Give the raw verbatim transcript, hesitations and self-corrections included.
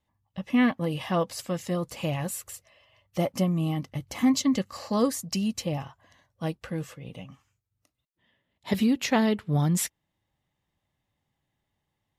apparently helps fulfill tasks that demand attention to close detail, like proofreading. Have you tried one